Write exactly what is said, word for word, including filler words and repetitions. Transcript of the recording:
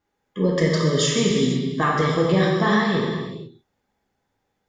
doit être suivi par des regards pareils.